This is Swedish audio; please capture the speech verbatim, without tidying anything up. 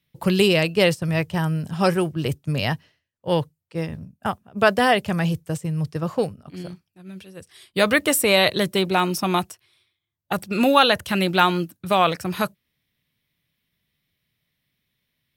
kollegor som jag kan ha roligt med. Och ja, bara där kan man hitta sin motivation också. Mm, ja, men precis. Jag brukar se lite ibland som att, att målet kan ibland vara liksom högt.